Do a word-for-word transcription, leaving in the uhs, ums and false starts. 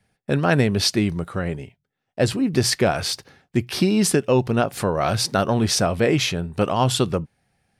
and my name is Steve McCraney. As we've discussed, the keys that open up for us not only salvation, but also the